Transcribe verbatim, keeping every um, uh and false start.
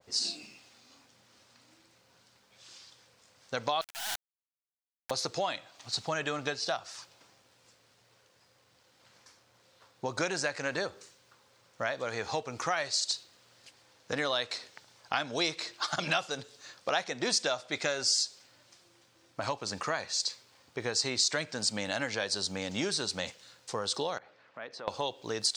They're bogged down. What's the point? What's the point of doing good stuff? What good is that going to do? Right? But if you have hope in Christ, then you're like, I'm weak, I'm nothing, but I can do stuff because my hope is in Christ. Because he strengthens me and energizes me and uses me for his glory. Right? So hope leads to